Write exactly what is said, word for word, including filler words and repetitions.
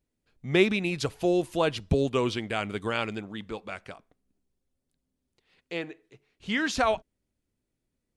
maybe needs a full-fledged bulldozing down to the ground and then rebuilt back up. And here's how